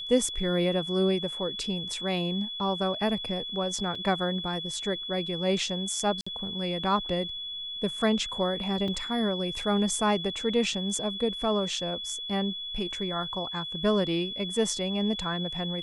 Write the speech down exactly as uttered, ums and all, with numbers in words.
This period of Louis the fourteenth's reign, although etiquette was not governed by the strict regulations subsequently adopted, the French court had entirely thrown aside the traditions of good fellowships and patriarchal affability existing in the time of Henry